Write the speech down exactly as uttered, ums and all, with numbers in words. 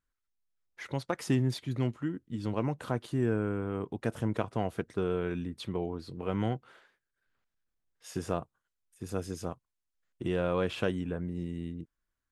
Je pense pas que c'est une excuse non plus. Ils ont vraiment craqué euh, au quatrième quart-temps, en fait, le- les Timberwolves. Vraiment, c'est ça. C'est ça, c'est ça. Et euh, ouais, Shai, il a mis.